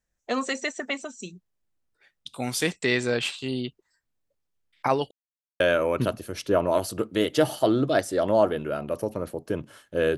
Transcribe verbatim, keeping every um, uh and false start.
Eu não sei se você pensa assim. Com certeza, acho que a loucura. Og trettiførste januar, altså vi er ikke halvveis i januarvinduet enda, Tottenham har fått inn eh,